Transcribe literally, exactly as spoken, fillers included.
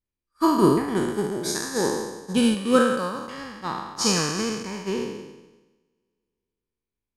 không đủ năng lực phục vụ xã hội nhưng luôn có tham vọng trèo lên cái ghế.